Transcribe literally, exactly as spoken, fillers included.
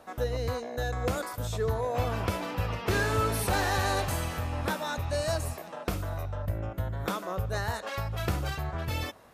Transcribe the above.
thing that works for sure. You said, how about this? How about that?